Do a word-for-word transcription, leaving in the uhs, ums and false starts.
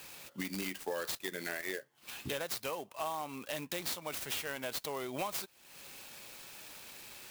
we need for our skin and our hair. Yeah, that's dope. Um, and thanks so much for sharing that story. Once